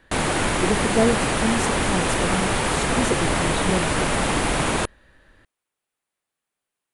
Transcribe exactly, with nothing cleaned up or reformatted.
with a fidelity unsurpassed by the most exquisitely polished mirror.